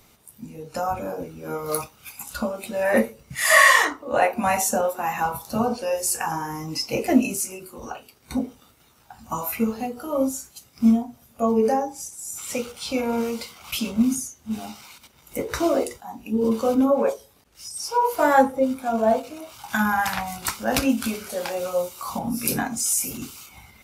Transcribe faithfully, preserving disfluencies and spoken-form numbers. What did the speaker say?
your daughter, your toddler. Like myself, I have toddlers and they can easily go like boom, off your hair goes, you know. But with that secured pins, you know, they pull it and it will go nowhere. So far I think I like it, and let me give it a little combing and see